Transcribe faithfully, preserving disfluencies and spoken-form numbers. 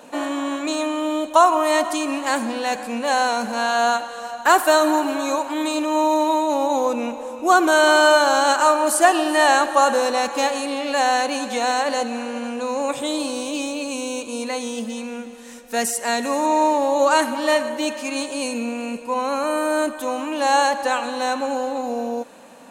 من قرية أهلكناها أفهم يؤمنون وما أرسلنا قبلك إلا رجالا نوحي إليهم فاسألوا أهل الذكر إن كنتم لا تعلمون